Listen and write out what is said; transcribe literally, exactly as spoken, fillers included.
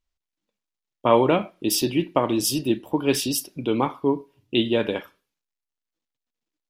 Paola est séduite par les idées progressistes de Marco et Jader.